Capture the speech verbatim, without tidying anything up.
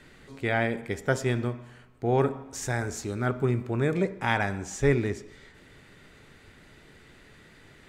que, hay, que está haciendo por sancionar, por imponerle aranceles